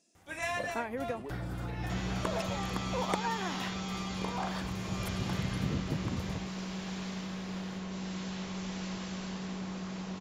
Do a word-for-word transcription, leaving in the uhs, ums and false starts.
Alright, here we go.